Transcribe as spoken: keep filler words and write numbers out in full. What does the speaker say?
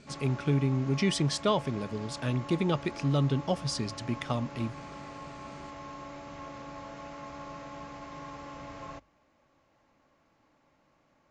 including reducing staffing levels and giving up its London offices to become a